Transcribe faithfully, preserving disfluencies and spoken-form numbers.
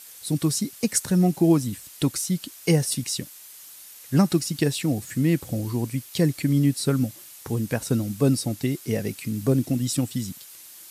sont aussi extrêmement corrosifs, toxiques et asphyxiants. L'intoxication aux fumées prend aujourd'hui quelques minutes seulement pour une personne en bonne santé et avec une bonne condition physique.